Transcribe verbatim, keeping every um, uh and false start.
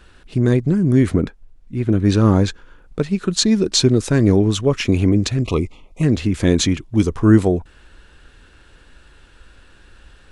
He made no movement, even of his eyes, but he could see that Sir Nathaniel was watching him intently, and, he fancied, with approval.